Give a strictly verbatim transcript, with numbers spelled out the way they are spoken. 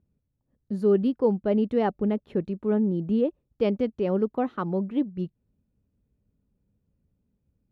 যদি কোম্পানীটোৱে আপোনাক ক্ষতিপূৰণ নিদিয়ে তেন্তে তেওঁলোকৰ সামগ্ৰী বিক্ৰী